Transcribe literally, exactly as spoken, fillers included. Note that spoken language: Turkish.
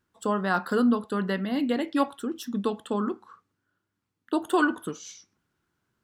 doktor veya kadın doktor demeye gerek yoktur. Çünkü doktorluk doktorluktur.